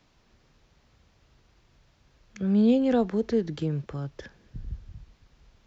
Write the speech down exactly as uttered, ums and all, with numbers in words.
у меня не работает геймпад